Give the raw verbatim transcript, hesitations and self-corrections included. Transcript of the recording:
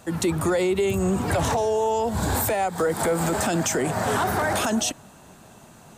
Degrading the whole fabric of the country. Punching